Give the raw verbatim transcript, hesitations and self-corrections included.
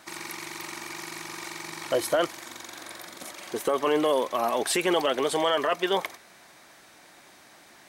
Ahí están. Le estamos poniendo uh, oxígeno para que no se mueran rápido.